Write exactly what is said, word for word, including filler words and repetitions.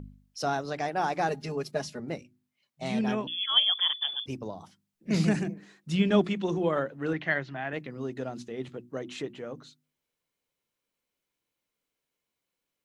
So I was like, I know I got to do what's best for me. And you know, I'm people off. Do you know people who are really charismatic and really good on stage, but write shit jokes?